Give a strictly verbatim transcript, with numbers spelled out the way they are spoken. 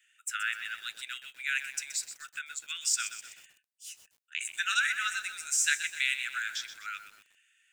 the time, and I'm like, you know what, we gotta continue to support them as well. So, I, another, I know, I think it was the second band he ever actually brought up.